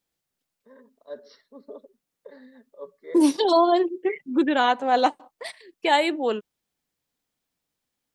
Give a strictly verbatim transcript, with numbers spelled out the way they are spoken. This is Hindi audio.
अच्छा। ओके। और गुजरात वाला क्या ही बोल।